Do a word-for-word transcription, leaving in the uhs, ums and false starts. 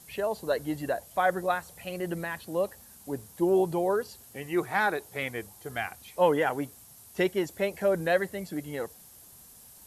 shell, so that gives you that fiberglass painted to match look with dual doors. And you had it painted to match. Oh yeah, we take his paint code and everything so we can get a